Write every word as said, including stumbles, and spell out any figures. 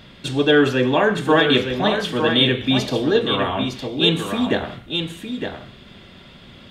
Well, there's a large variety of plants for the native bees to live around and feed on.